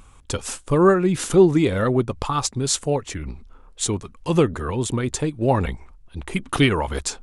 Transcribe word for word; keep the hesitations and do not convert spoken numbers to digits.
to thoroughly fill the air with the past misfortune, so that other girls may take warning and keep clear of it.